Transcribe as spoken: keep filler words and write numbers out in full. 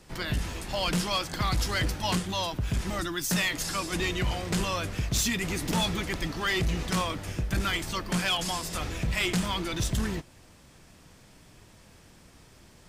Hard drugs, contracts, fuck love. Murderous acts covered in your own blood. Shit, it gets public at the grave you dug. The ninth circle hell monster, hate monger, the street